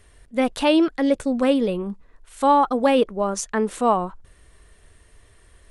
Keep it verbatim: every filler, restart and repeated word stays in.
There came a little wailing, far away it was and far.